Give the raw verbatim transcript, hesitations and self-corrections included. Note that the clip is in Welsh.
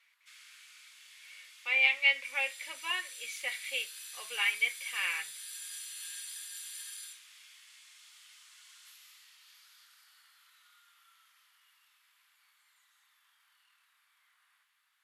Mae angen rhoi'r cyfan i sychu o flaen y tân.